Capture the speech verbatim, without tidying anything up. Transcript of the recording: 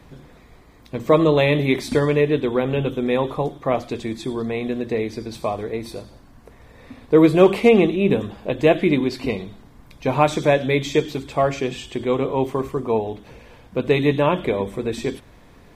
And from the land he exterminated the remnant of the male cult prostitutes who remained in the days of his father Asa. There was no king in Edom. A deputy was king. Jehoshaphat made ships of Tarshish to go to Ophir for gold, but they did not go, for the ships